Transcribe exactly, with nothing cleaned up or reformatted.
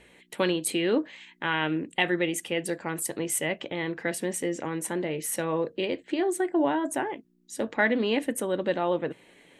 twenty-two. Um, everybody's kids are constantly sick, and Christmas is on Sunday. So it feels like a wild time. So pardon me if it's a little bit all over the